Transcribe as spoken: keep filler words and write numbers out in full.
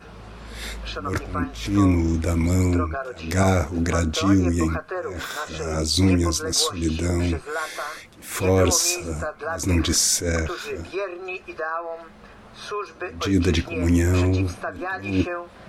Dor contínuo da mão, agarro, gradil e enterra as unhas da solidão, que força, mas não disserra, medida de comunhão,